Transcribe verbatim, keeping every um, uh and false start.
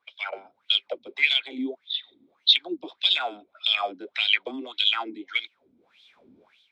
دلته په دې راغلي یو چې موږ په خپله د طالبانو د لاندې ژوند